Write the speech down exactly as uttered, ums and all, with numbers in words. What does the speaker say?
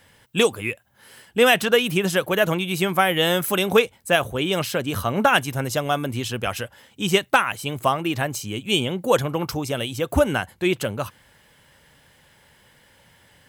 六个月。另外值得一提的是，国家统计局新闻发言人傅凌辉在回应涉及恒大集团的相关问题时表示，一些大型房地产企业运营过程中出现了一些困难，对于整个